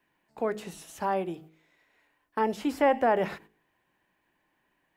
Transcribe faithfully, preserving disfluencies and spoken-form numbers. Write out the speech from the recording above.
Courtier Society. And she said that